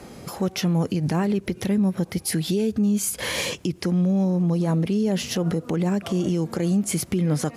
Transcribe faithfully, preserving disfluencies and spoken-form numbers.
Хочемо і далі підтримувати цю єдність, і тому моя мрія, щоб поляки і українці спільно